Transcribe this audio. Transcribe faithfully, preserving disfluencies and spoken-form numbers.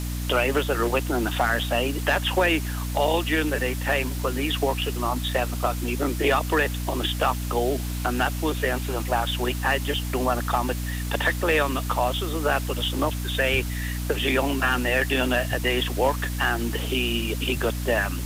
drivers that are waiting on the far side. That's why all during the daytime, when these works are going on at seven o'clock in the evening, they operate on a stop-go, and that was the incident last week. I just don't want to comment particularly on the causes of that, but it's enough to say there was a young man there doing a, a day's work, and he he got um,